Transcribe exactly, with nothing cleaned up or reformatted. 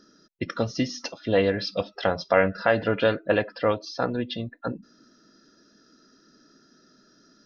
It consists of layers of transparent hydrogel electrodes sandwiching an